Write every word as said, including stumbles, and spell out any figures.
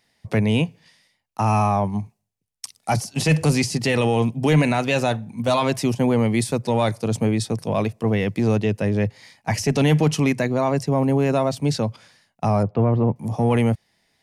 a, a všetko zistíte, lebo budeme nadviazať, veľa vecí už nebudeme vysvetľovať, ktoré sme vysvetľovali v prvej epizóde, takže ak ste to nepočuli, tak veľa vecí vám nebude dávať smysl. Ale to vám hovoríme